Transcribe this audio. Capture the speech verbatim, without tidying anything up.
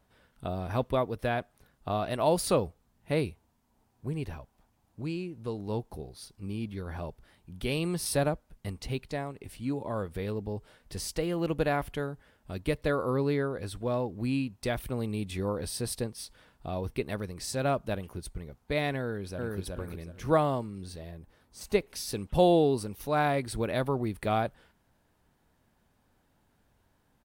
Uh, help out with that. Uh, and also, hey, we need help. We, the locals, need your help. Game setup and takedown, if you are available to stay a little bit after, uh, get there earlier as well, we definitely need your assistance uh, with getting everything set up. That includes putting up banners, that includes bringing in drums and sticks and poles and flags, whatever we've got.